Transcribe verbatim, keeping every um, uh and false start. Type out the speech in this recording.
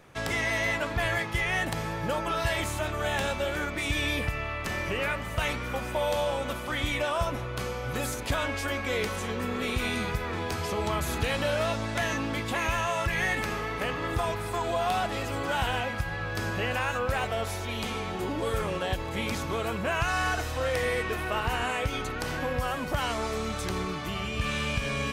An American, no place I'd rather be. I'm thankful for the freedom this country gave to me. So I'll stand up and be counted and vote for what is right. And I'd rather see the world at peace, but I'm not afraid to fight. Oh, I'm proud to